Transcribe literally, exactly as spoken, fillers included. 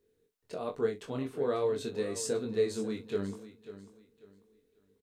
to operate twenty-four hours a day, seven days a week during